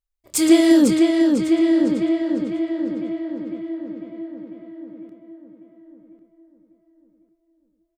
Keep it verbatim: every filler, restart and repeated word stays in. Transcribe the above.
do do do do